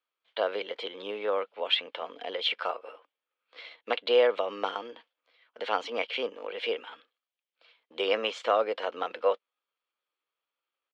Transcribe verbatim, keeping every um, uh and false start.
ville till New York, Washington eller Chicago. McDear var man och det fanns inga kvinnor i firman. Det misstaget hade man begått